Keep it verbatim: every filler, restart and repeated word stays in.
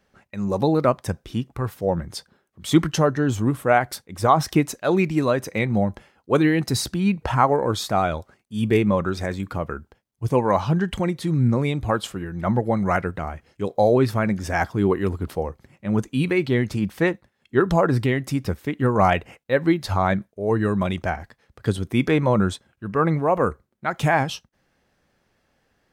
and level it up to peak performance. From superchargers, roof racks, exhaust kits, L E D lights, and more, whether you're into speed, power, or style, eBay Motors has you covered. With over one hundred twenty-two million parts for your number one ride or die, you'll always find exactly what you're looking for. And with eBay Guaranteed Fit, your part is guaranteed to fit your ride every time or your money back. Because with eBay Motors, you're burning rubber, not cash.